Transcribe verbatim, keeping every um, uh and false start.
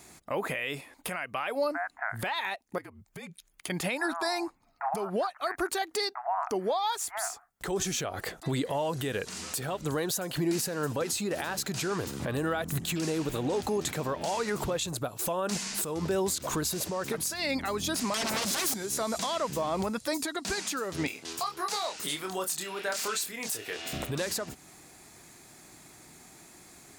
Okay, can I buy one? Vat? Like a big container thing? The what are protected? The wasps? Culture shock. We all get it. To help, the Rammstein Community Center invites you to Ask a German, an interactive Q and A with a local to cover all your questions about fun, phone bills, Christmas markets. I'm saying I was just minding my business on the Autobahn when the thing took a picture of me. Unprovoked. Even what to do with that first speeding ticket. The next up.